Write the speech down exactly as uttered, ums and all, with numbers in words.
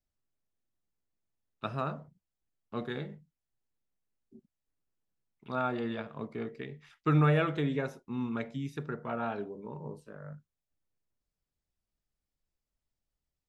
Ajá, ok. Ah, ya, ya, ok, ok. Pero no hay algo que digas, "Mm, aquí se prepara algo, ¿no? O sea,